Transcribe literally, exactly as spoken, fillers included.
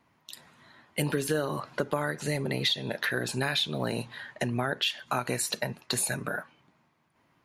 In Brazil, the bar examination occurs nationally in March, August, and December.